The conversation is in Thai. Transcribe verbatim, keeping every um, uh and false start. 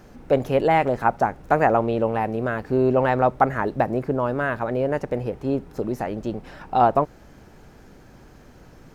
เป็นเคสแรกเลยครับจากตั้งแต่เรามีโรงแรมนี้มาคือโรงแรมเราปัญหาแบบนี้คือน้อยมากครับอันนี้น่าจะเป็นเหตุที่สุดวิสัยจริงๆเอ่อต้อง